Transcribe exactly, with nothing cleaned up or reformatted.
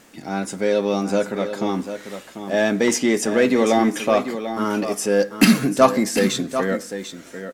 and it's available on Zelker dot com. And um, basically, it's a radio alarm clock, and it's a docking station for your